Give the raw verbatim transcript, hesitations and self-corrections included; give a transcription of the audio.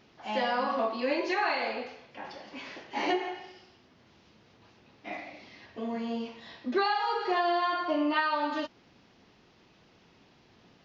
And so hope you enjoy. Gotcha. Alright. Alright. We broke up and now I'm just